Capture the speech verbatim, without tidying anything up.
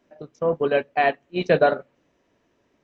to throw bullets at each other